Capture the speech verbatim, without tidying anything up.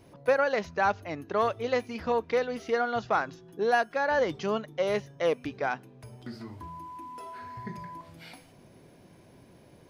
pero el staff entró y les dijo que lo hicieron los fans. La cara de Jun es épica.